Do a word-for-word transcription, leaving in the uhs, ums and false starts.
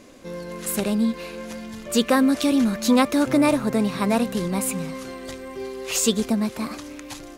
それに時間も距離も気が遠くなるほどに離れていますが、不思議とまた